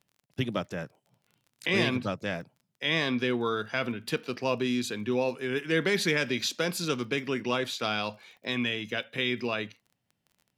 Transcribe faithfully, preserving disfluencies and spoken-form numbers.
Think about that. And Think about that. And they were having to tip the clubbies and do all. They basically had the expenses of a big league lifestyle, and they got paid like